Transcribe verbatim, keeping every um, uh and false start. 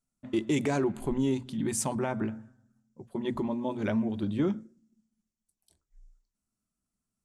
est égal au premier, qui lui est semblable au premier commandement de l'amour de Dieu,